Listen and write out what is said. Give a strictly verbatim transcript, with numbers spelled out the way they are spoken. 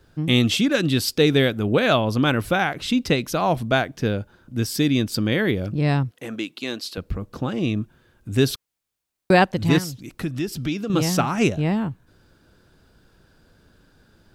Mm-hmm. And she doesn't just stay there at the well. As a matter of fact, she takes off back to the city in Samaria yeah. and begins to proclaim this. Throughout the town. This, could this be the Messiah? Yeah. yeah.